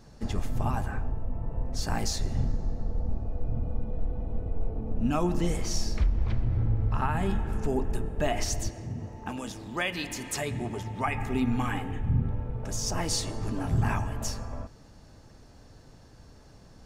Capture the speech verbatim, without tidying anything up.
Your father, Saisu. Know this. I fought the best and was ready to take what was rightfully mine, but Saisu wouldn't allow it.